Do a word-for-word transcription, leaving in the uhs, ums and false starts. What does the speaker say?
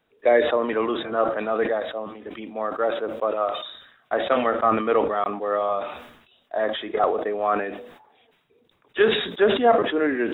guys telling me to loosen up and other guys telling me to be more aggressive. But uh, I somewhere found the middle ground where uh, I actually got what they wanted. Just just the opportunity to